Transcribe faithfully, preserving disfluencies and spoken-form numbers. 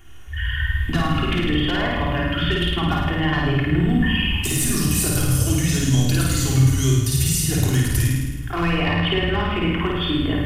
Dans toutes les deux sœurs, enfin tous ceux qui sont partenaires avec nous. Est-ce qu'aujourd'hui certains produits alimentaires qui sont le plus euh, difficiles à collecter? Oui, actuellement c'est les protides.